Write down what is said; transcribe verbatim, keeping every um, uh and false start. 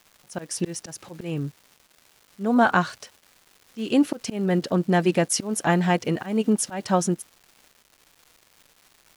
Fahrzeugs löst das Problem. Nummer acht. Die Infotainment- und Navigationseinheit in einigen zweitausend